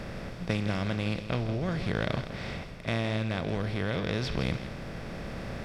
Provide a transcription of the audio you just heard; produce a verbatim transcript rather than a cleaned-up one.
they nominate a war hero. And that war hero is William